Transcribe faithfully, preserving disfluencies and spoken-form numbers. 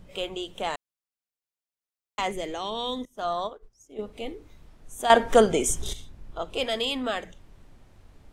candy can has a long sound, so you can circle this. Okay, ನಾನು ಏನು ಮಾಡ್ತೀನಿ